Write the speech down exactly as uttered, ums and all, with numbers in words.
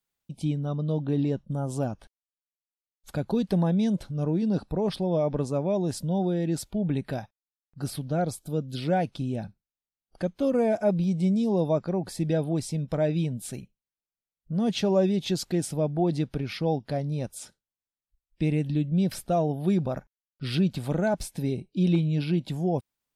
на много лет назад. В какой-то момент на руинах прошлого образовалась новая республика, государство Джакия, которое объединило вокруг себя восемь провинций. Но человеческой свободе пришел конец. Перед людьми встал выбор — жить в рабстве или не жить вовсе.